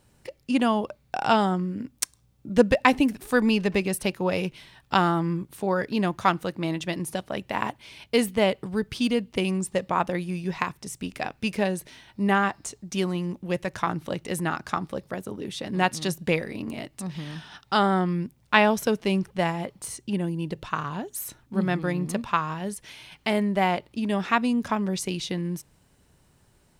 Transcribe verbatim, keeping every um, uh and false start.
you know, um, the I think for me, the biggest takeaway um, for, you know, conflict management and stuff like that is that repeated things that bother you, you have to speak up, because not dealing with a conflict is not conflict resolution. That's mm-hmm. just burying it. Mm-hmm. Um, I also think that, you know, you need to pause, remembering mm-hmm. to pause, and that, you know, having conversations